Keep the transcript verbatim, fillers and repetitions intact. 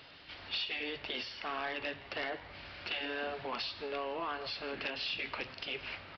She decided that there was no answer that she could give.